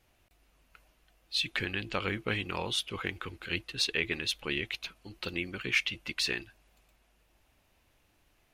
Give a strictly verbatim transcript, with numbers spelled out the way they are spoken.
Sie können darüber hinaus durch ein konkretes eigenes Projekt unternehmerisch tätig sein.